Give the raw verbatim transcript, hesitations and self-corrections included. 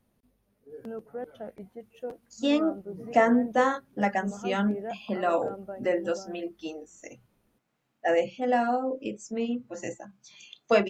¿Quién canta la canción Hello del dos mil quince? La de Hello, it's me, pues esa. Fue